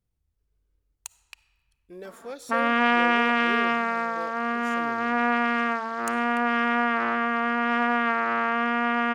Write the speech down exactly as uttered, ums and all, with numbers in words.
Nnafua so na wo